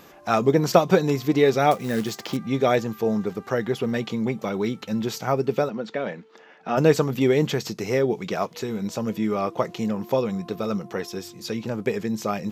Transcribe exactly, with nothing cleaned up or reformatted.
Uh, we're going to start putting these videos out, you know, just to keep you guys informed of the progress we're making week by week and just how the development's going. Uh, I know some of you are interested to hear what we get up to, and some of you are quite keen on following the development process, so you can have a bit of insight into